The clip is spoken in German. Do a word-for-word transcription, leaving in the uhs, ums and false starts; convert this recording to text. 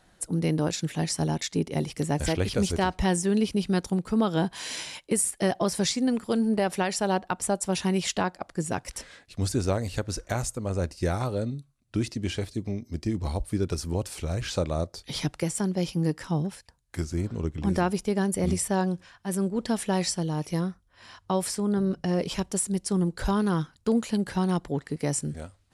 um den deutschen Fleischsalat steht, ehrlich gesagt. Ja, seit ich mich da persönlich nicht mehr drum kümmere, ist äh, aus verschiedenen Gründen der Fleischsalatabsatz wahrscheinlich stark abgesackt. Ich muss dir sagen, ich habe das erste Mal seit Jahren durch die Beschäftigung mit dir überhaupt wieder das Wort Fleischsalat. Ich habe gestern welchen gekauft. Gesehen oder gelesen. Und darf ich dir ganz ehrlich hm. sagen, also ein guter Fleischsalat, ja, auf so einem, äh, ich habe das mit so einem Körner, dunklen Körnerbrot gegessen. Ja.